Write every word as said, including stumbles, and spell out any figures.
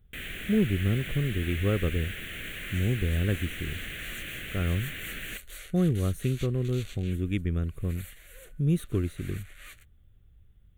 মোৰ বিমানখন দেৰি হোৱাৰ বাবে মোৰ বেয়া লাগিছিল কাৰণ মই ৱাশ্বিংটনলৈ সংযোগী বিমানখন মিছ কৰিছিলোঁ।